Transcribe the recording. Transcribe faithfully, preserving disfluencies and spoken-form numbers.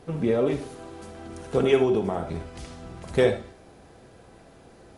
Bijeli, to nije vudu magija. Ok?